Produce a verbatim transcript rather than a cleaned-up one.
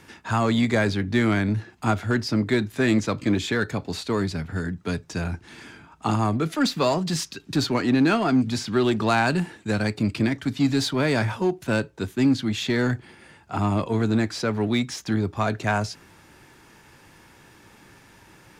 how you guys are doing. I've heard some good things. I'm going to share a couple stories I've heard, but uh, uh, but first of all, just just want you to know I'm just really glad that I can connect with you this way. I hope that the things we share uh, over the next several weeks through the podcast